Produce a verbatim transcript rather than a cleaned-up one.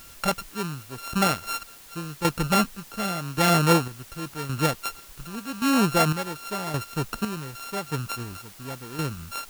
tucked in the smash, so that they could not be crammed down over the tapering jets, but we could use our metal saws for cleaner surfaces at the other end.